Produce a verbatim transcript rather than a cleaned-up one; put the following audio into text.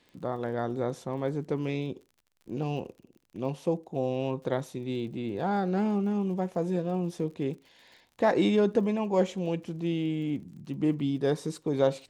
da legalização, mas eu também não, não sou contra, assim, de, de, ah, não, não, não vai fazer não, não sei o quê. Ca- E eu também não gosto muito de, de bebida, essas coisas. Acho que